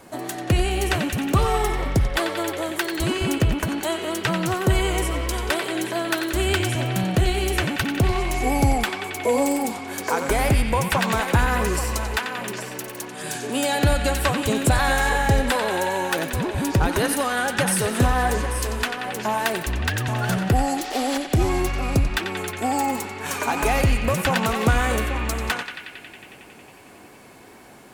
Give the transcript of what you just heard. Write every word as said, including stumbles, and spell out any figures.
Fucking time, oh, I just wanna get so high, high. Ooh, ooh, ooh, ooh, ooh. I get it, but for my mind.